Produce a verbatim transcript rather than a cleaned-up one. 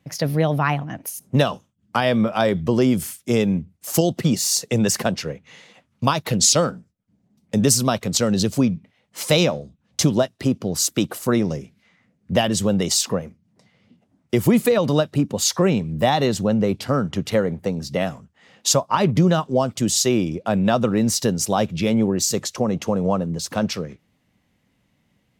of real violence. No, I am. I believe in full peace in this country. My concern, and this is my concern, is if we fail to let people speak freely, that is when they scream. If we fail to let people scream, that is when they turn to tearing things down. So I do not want to see another instance like January sixth, twenty twenty-one in this country.